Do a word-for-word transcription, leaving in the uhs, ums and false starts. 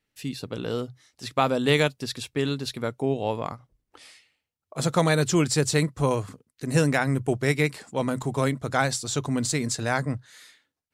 fis og ballade. Det skal bare være lækkert, det skal spille, det skal være gode råvarer. Og så kommer jeg naturligt til at tænke på den hedengangne Bo Bæk, ikke? Hvor man kunne gå ind på Geist, og så kunne man se en tallerken